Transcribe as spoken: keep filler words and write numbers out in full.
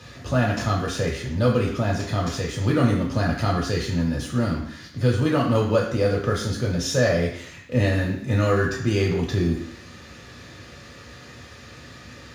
plan a conversation. Nobody plans a conversation. We don't even plan a conversation in this room because we don't know what the other person's going to say, and in order to be able to